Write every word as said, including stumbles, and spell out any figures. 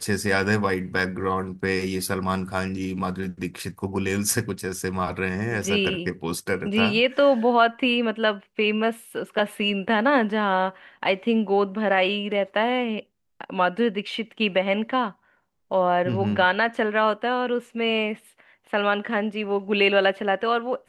अच्छे से याद है, वाइट बैकग्राउंड पे ये सलमान खान जी माधुरी दीक्षित को गुलेल से कुछ ऐसे मार रहे हैं, ऐसा जी करके पोस्टर जी, था। ये तो बहुत ही मतलब फेमस उसका सीन था ना, जहाँ आई थिंक गोद भराई रहता है माधुरी दीक्षित की बहन का, और वो हम्म। गाना चल रहा होता है और उसमें स- सलमान खान जी वो गुलेल वाला चलाते हैं, और वो